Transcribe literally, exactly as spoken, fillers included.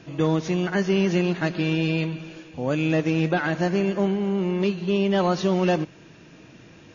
القدوس العزيز الحكيم هو الذي بعث في الأميين رسولا